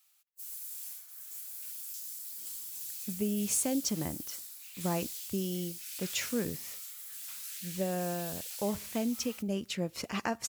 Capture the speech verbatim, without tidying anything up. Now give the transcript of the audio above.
the sentiment, right? The the truth, the authentic nature of, of